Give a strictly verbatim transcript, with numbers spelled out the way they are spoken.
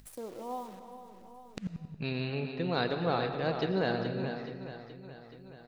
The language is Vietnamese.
Sự luôn. Ừ, đúng rồi đúng rồi, đó chính là